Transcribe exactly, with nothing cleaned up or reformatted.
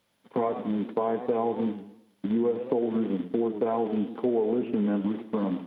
approximately five thousand U S soldiers and four thousand coalition members from